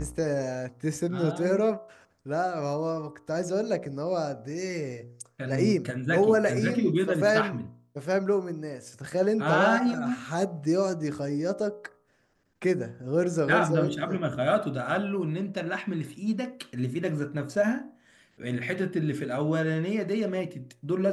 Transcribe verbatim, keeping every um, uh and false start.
تست... تسن اه وتهرب. لا ما هو كنت عايز اقول لك ان هو قد ايه كان لئيم، كان هو ذكي، كان ذكي لئيم وبيقدر ففاهم. يستحمل. ففاهم لقم الناس. تخيل انت ايوه. بقى حد يقعد يخيطك كده غرزة لا غرزة ده مش قبل وانت. ما يخيطوا، ده قال له ان انت اللحم اللي في ايدك، اللي في ايدك ذات نفسها، الحتت اللي في الاولانيه دي ماتت، دول